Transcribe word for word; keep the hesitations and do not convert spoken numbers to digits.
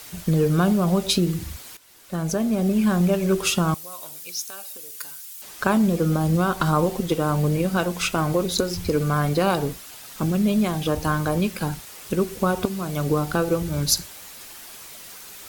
nibimanywaho ki Tanzania n'ihanga ririkushangwa omu East Africa kandi nirimanywa ahabw'okugira ngu niyo harikushangwa orushozi Kilimanjaro hamwe n'enyanja Tanganyika erikukwata omwanya gwa kabiri omu nsi.